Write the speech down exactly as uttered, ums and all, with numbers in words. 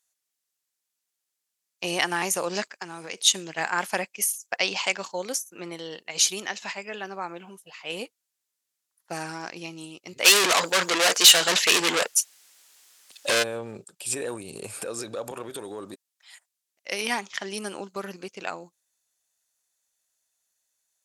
آآ أنا عايزة أقول لك أنا ما بقيتش مر عارفة أركّز في أي حاجة خالص من العشرين ألف حاجة اللي أنا باعملهم في الحياة، فيعني أنت إيه الأخبار دلوقتي، شغّال في إيه دلوقتي؟ آمم كتير أوي، أنتِ قصدِك بقى برّه البيت والّا جوّه البيت؟ آآ يعني خلّينا نقول برّه البيت الأول.